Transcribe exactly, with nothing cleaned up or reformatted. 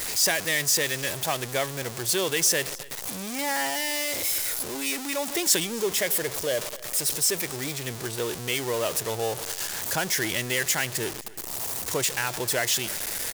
sat there and said, and I'm talking the government of Brazil, they said, yeah, we, we don't think so. You can go check for the clip. It's a specific region in Brazil. It may roll out to the whole country, and they're trying to push Apple to actually